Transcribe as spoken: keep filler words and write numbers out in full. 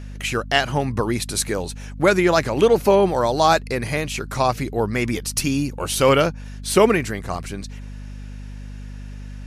your at-home barista skills. Whether you like a little foam or a lot, enhance your coffee, or maybe it's tea or soda. So many drink options.